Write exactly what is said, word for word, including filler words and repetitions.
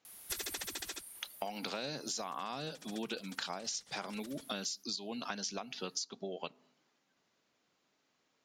André Saal wurde im Kreis Pärnu als Sohn eines Landwirts geboren.